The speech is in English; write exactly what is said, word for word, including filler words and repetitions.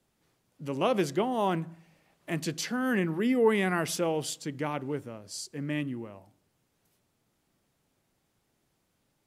The love is gone, and to turn and reorient ourselves to God with us, Emmanuel.